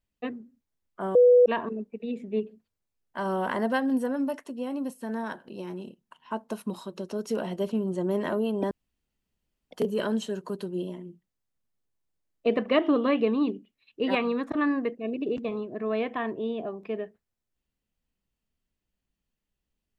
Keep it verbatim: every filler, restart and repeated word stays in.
بجد؟ اه. لا ما قلتليش دي. آه، انا بقى من زمان بكتب يعني، بس انا يعني حاطه في مخططاتي واهدافي من زمان قوي ان انا ابتدي انشر كتبي يعني. ايه ده بجد والله جميل. ايه يعني اه. مثلا بتعملي ايه؟ يعني روايات عن ايه او كده؟